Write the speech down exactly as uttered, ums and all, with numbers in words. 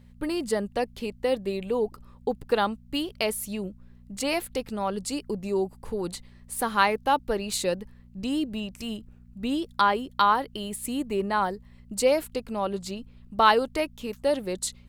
ਆਪਣੇ ਜਨਤਕ ਖੇਤਰ ਦੇ ਲੋਕ ਉਪਕ੍ਰਮ ਪੀ ਐੱਸ ਯੂ, ਜੈਵ ਟੈਕਨੋਲੋਜੀ ਉਦਯੋਗ ਖੋਜ ਸਹਾਇਤਾ ਪਰਿਸ਼ਦ D B T B I R A ਸੀ ਦੇ ਨਾਲ ਜੈਵ ਟੈਕਨੋਲੋਜੀ ਬਾਇਓਟੈਕ ਖੇਤਰ ਵਿੱਚ